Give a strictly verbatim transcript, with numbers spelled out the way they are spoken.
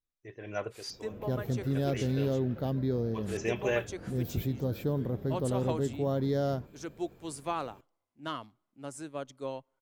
determinada pessoa. Que Argentina ha tenido algún cambio de, Por exemplo, é, de su situación respecto a la agropecuaria. Że Bóg pozwala nam nazywać go